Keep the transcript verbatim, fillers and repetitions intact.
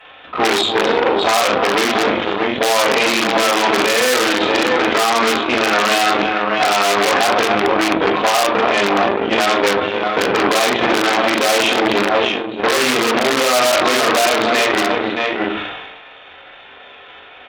Because uh, part of the reason why Eddie's no longer there is, is the dramas in and around uh, what happened with the club and, you know, the, the, the races and accusations and Brady was a River Ravensneck.